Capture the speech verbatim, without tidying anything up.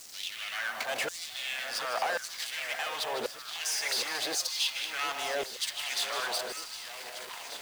Over the six years, this on the air.